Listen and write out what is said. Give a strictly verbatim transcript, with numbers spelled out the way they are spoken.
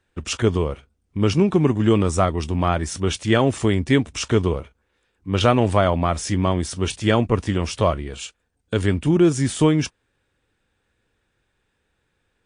pescador, mas nunca mergulhou nas águas do mar, e Sebastião foi em tempo pescador. Mas já não vai ao mar. Simão e Sebastião partilham histórias, aventuras e sonhos.